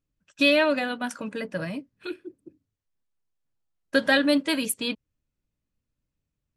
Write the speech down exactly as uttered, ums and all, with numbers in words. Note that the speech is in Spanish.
Qué abogado más completo, ¿eh? Totalmente distinto.